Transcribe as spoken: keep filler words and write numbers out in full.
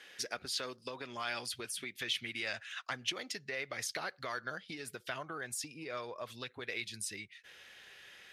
Episode Logan Lyles with Sweetfish Media. I'm joined today by Scott Gardner. He is the founder and C E O of Liquid Agency.